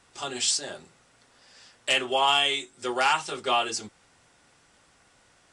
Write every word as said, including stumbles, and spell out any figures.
punish sin, and why the wrath of God is important.